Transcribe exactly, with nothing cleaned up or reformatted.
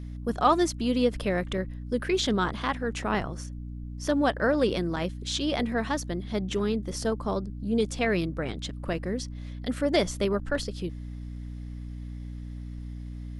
With all this beauty of character, Lucretia Mott had her trials. Somewhat early in life, she and her husband had joined the so-called Unitarian branch of Quakers, and for this they were persecuted.